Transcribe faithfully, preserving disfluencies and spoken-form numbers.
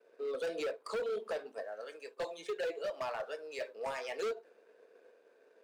doanh nghiệp không cần phải là doanh nghiệp công như trước đây nữa, mà là doanh nghiệp ngoài nhà nước.